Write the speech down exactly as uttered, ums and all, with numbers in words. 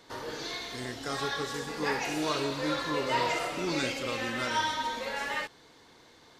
En el caso específico de Cuba hay un vínculo que nos une extraordinariamente.